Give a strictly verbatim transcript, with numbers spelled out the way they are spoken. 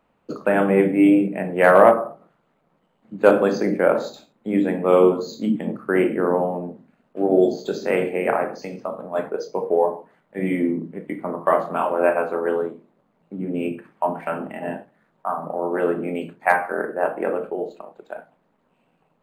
the ClamAV and Yara, definitely suggest using those. You can create your own rules to say, hey, I've seen something like this before. If you, if you come across malware that has a really unique function in it, um, or a really unique pattern that the other tools don't detect.